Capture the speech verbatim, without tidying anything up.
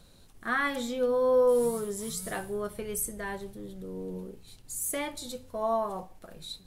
As de ouros estragou a felicidade dos dois. Sete de copas